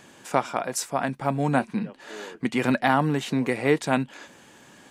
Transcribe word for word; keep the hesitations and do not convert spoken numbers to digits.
facher als vor ein paar Monaten. Mit ihren ärmlichen Gehältern